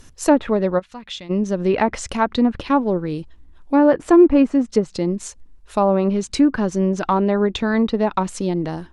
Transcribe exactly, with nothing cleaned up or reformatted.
Such were the reflections of the ex-captain of cavalry, while at some paces' distance, following his two cousins on their return to the hacienda.